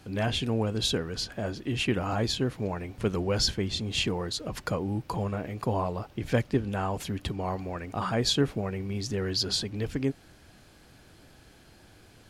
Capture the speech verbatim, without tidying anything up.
The National Weather Service has issued a high surf warning for the west-facing shores of Kau, Kona, and Kohala, effective now through tomorrow morning. A high surf warning means there is a significant